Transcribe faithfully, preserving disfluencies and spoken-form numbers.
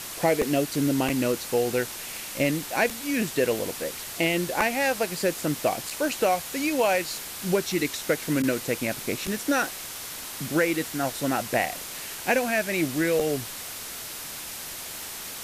private notes in the My Notes folder, and I've used it a little bit. And I have, like I said, some thoughts. First off, the U I is what you'd expect from a note-taking application. It's not great, it's also not bad. I don't have any real